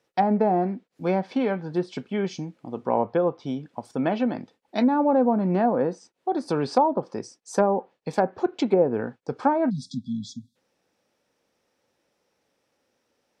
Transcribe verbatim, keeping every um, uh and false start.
And then we have here the distribution or the probability of the measurement. And now what I want to know is, what is the result of this? So if I put together the prior distribution